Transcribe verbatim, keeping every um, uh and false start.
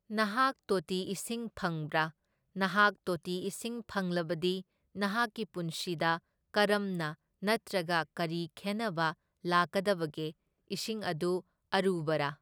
ꯅꯍꯥꯛ ꯇꯣꯇꯤ ꯏꯁꯤꯡ ꯐꯪꯕ꯭ꯔꯥ? ꯅꯍꯥꯛ ꯇꯣꯇꯤ ꯏꯁꯤꯡ ꯐꯪꯂꯕꯗꯤ ꯅꯍꯥꯛꯀꯤ ꯄꯨꯟꯁꯤꯗ ꯀꯔꯝꯅ ꯅꯠꯇ꯭ꯔꯒ ꯀꯔꯤ ꯈꯦꯟꯅꯕ ꯂꯥꯛꯀꯗꯕꯒꯦ? ꯏꯁꯤꯡ ꯑꯗꯨ ꯑꯔꯨꯕꯔꯥ?